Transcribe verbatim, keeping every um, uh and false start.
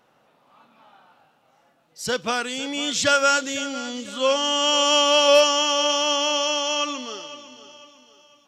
سپری می شود این ظلم